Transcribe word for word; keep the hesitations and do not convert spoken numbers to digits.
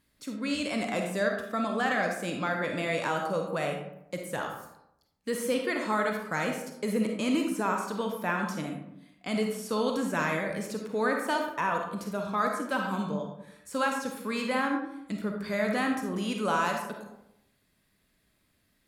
To read an excerpt from a letter of Saint Margaret Mary Alacoque itself. The Sacred Heart of Christ is an inexhaustible fountain, and its sole desire is to pour itself out into the hearts of the humble so as to free them and prepare them to lead lives